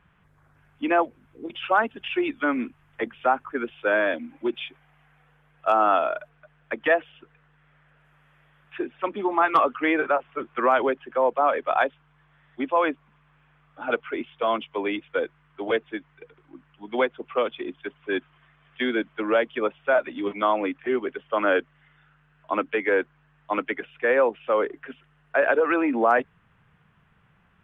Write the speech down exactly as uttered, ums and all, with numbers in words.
you know, we try to treat them exactly the same, which uh, I guess some people might not agree that that's the, the right way to go about it, but I've, we've always had a pretty staunch belief that the way to the way to approach it is just to do the, the regular set that you would normally do, but just on a on a bigger on a bigger scale. So, because I, I don't really like